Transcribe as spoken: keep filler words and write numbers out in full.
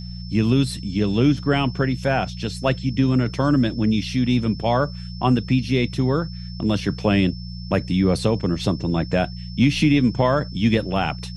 you lose you lose ground pretty fast, just like you do in a tournament when you shoot even par on the P G A Tour, unless you're playing like the U S Open or something like that. You shoot even par, you get lapped.